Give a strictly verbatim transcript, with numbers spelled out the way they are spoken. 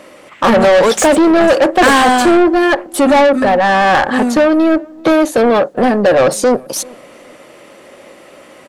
あの光のやっぱり波長が違うから、うん、波長によってそのなんだろうし